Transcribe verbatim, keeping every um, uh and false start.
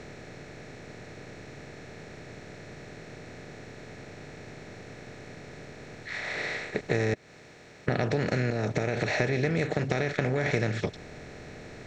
أظن أن طريق الحرير لم يكن طريقا واحدا فقط.